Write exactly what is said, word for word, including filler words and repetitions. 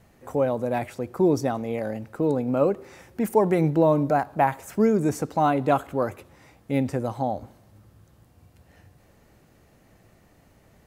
coil that actually cools down the air in cooling mode before being blown back, back through the supply ductwork into the home.